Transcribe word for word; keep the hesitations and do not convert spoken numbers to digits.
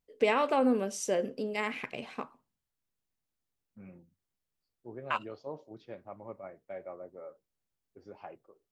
不要到那么深，应该还好。嗯，我跟你讲，有时候浮潜他们会把你带到那个就是海沟